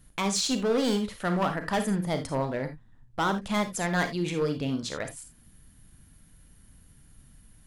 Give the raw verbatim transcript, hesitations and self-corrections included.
As she believed, from what her cousins had told her, bobcats are not usually dangerous.